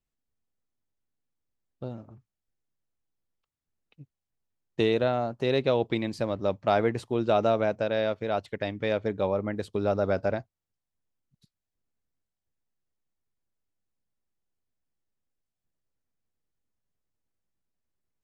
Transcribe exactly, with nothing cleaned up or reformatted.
हाँ। तेरा तेरे क्या ओपिनियन से, मतलब प्राइवेट स्कूल ज़्यादा बेहतर है या फिर आज के टाइम पे, या फिर गवर्नमेंट स्कूल ज़्यादा बेहतर है?